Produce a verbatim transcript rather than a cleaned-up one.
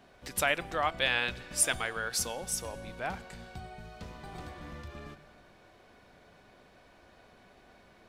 It's item drop and semi-rare soul, so I'll be back.